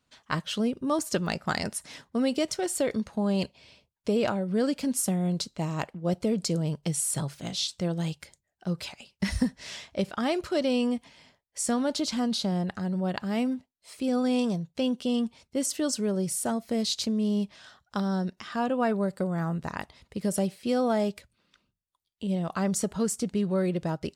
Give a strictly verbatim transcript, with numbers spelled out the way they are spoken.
actually most of my clients, when we get to a certain point, they are really concerned that what they're doing is selfish. They're like, okay, if I'm putting so much attention on what I'm feeling and thinking, this feels really selfish to me. Um, how do I work around that? Because I feel like, you know, I'm supposed to be worried about the